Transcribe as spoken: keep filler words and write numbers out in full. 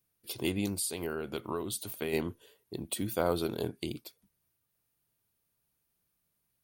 A Canadian singer that rose to fame in two thousand eight.